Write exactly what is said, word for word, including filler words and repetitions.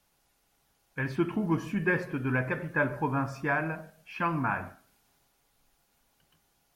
Elle se trouve au sud-est de la capitale provinciale, Chiang Mai.